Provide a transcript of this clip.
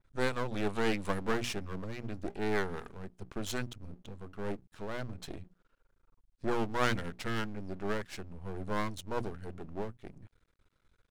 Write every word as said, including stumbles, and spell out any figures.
Then only a vague vibration remained in the air, like the presentiment of a great calamity. The old miner turned in the direction where Yvonne's mother had been working.